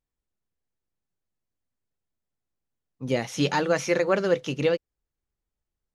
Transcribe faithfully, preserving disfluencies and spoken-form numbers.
Ya, sí, algo así recuerdo porque creo